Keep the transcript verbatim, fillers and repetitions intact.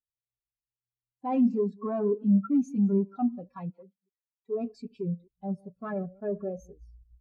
Phases grow increasingly complicated to execute as the player progresses.